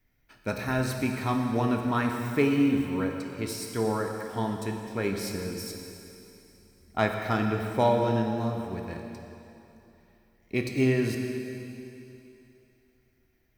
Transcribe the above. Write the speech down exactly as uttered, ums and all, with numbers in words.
that has become one of my favorite historic haunted places. I've kind of fallen in love with it. It is